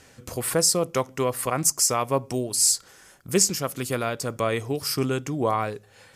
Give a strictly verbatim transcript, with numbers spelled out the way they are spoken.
Professor Doktor Franz Xaver Boos, wissenschaftlicher Leiter bei Hochschule Dual.